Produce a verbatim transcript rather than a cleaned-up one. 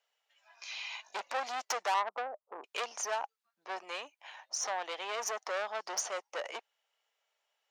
Hippolyte Darbe et Elsa Benet sont les réalisateurs de cet épisode.